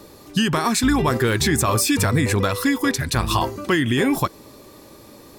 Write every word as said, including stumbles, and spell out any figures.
一百二十六万个制造虚假内容的黑灰产账号被连环。